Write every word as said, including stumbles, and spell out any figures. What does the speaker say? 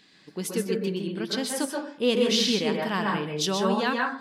questi obiettivi di processo e riuscire a trarre gioia